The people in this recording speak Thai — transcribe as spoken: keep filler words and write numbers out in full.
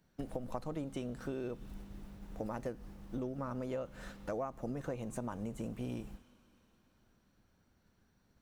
ผมขอโทษจริงๆคือผมอาจจะรู้มาไม่เยอะแต่ว่าผมไม่เคยเห็นสมันจริงๆพี่